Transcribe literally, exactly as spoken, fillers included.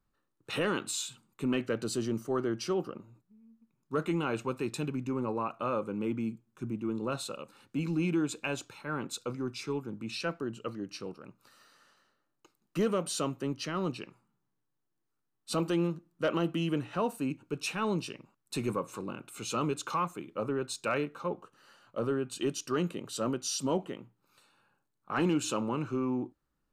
Parents can make that decision for their children. Recognize what they tend to be doing a lot of and maybe could be doing less of. Be leaders as parents of your children. Be shepherds of your children. Give up something challenging. Something that might be even healthy but challenging to give up for Lent. For some, it's coffee. Other, it's Diet Coke. Other, it's, it's drinking. Some, it's smoking. I knew someone who